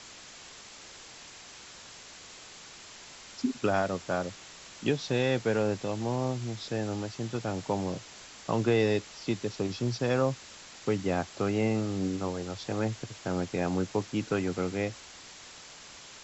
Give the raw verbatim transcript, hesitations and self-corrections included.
Sí, claro, claro. Yo sé, pero de todos modos, no sé, no me siento tan cómodo. Aunque si te soy sincero, pues ya estoy en noveno semestre, o sea, me queda muy poquito. Yo creo que